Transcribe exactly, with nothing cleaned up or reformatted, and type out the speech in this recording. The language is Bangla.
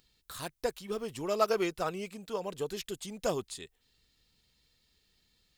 খাটটা কীভাবে জোড়া লাগাবে তা নিয়ে কিন্তু আমার যথেষ্ট চিন্তা হচ্ছে।